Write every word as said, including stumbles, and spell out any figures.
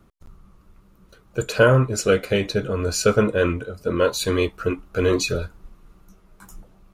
The town is located on the southern end of the Matsumi Peninsula.